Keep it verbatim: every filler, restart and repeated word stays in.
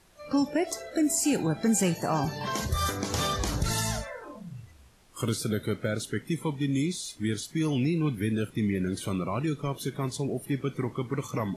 pulpit punt co punt za. Christelike perspektief op die nuus weerspieël nie noodwendig die menings van Radio Kaapse Kansel of die betrokke program